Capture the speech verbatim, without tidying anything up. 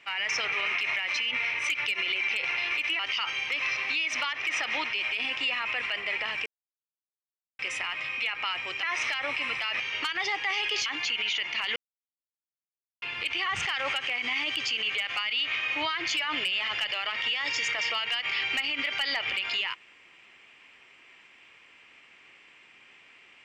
बारह सौ रोम के प्राचीन सिक्के मिले थे। इतिहास ये इस बात के सबूत देते हैं कि यहाँ पर बंदरगाह के के साथ व्यापार होता है। इतिहासकारों के मुताबिक माना जाता है कि चीनी श्रद्धालु इतिहासकारों का कहना है कि चीनी व्यापारी हुआन चियांग ने यहाँ का दौरा किया, जिसका स्वागत महेंद्र पल्लव ने किया।